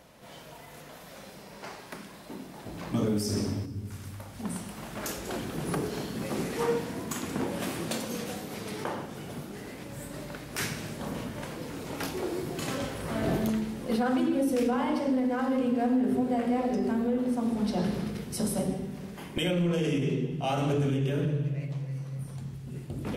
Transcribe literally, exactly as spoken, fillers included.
Mother of Satan. J'invite M. Balajan Nagarigam, le fondateur de Tamil Sans Frontières, sur scène.